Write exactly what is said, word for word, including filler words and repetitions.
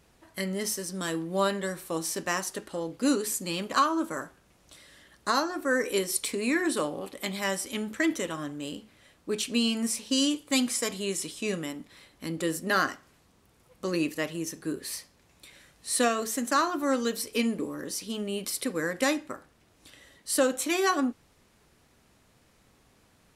And this is my wonderful Sebastopol goose named Oliver. Oliver is two years old and has imprinted on me, which means he thinks that he's a human and does not believe that he's a goose. So since Oliver lives indoors, he needs to wear a diaper. So today I'm